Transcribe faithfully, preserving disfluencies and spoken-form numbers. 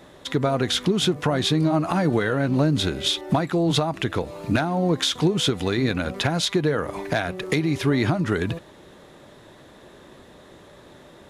Ask about exclusive pricing on eyewear and lenses. Michael's Optical, now exclusively in Atascadero at eighty-three hundred